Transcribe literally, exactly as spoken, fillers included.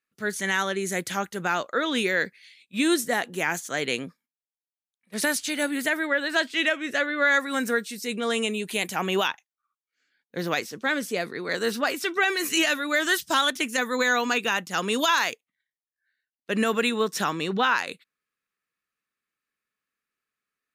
personalities I talked about earlier use that gaslighting. There's S J Ws everywhere. There's S J Ws everywhere. Everyone's virtue signaling, and you can't tell me why. There's white supremacy everywhere. There's white supremacy everywhere. There's politics everywhere. Oh my God, tell me why. But nobody will tell me why.